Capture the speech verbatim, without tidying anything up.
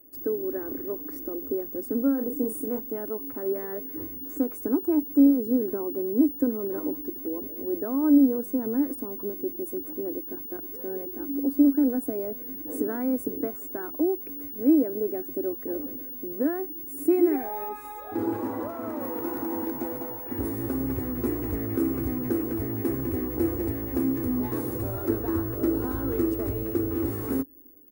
Stora rockstoltheter som började sin svettiga rockkarriär sexton trettio juldagen nittonhundraåttiotvå. Och idag, nio år senare, så har de kommit ut med sin tredje platta Turn It Up. Och som de själva säger, Sveriges bästa och trevligaste rockgrupp, The Sinners!